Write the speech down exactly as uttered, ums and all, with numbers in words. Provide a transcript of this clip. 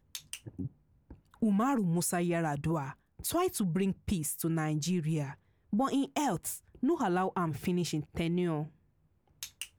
Umaru Musa Yar'Adua tried to bring peace to Nigeria, but in health no allow am finish in tenure.